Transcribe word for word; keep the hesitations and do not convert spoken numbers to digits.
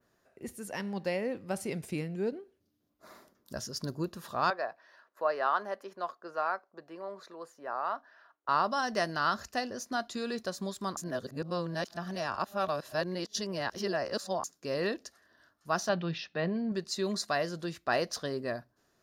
Ist es ein Modell, was Sie empfehlen würden? Das ist eine gute Frage. Vor Jahren hätte ich noch gesagt, bedingungslos ja. Aber der Nachteil ist natürlich, das muss man in der Geld, was er durch Spenden bzw. durch Beiträge